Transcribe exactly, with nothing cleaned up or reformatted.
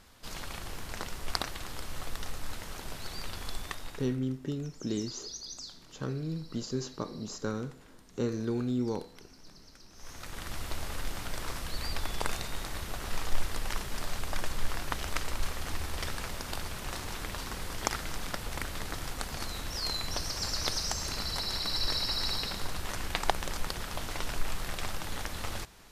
Pemimpin Place, Changi Business Park Vista and Lornie Walk.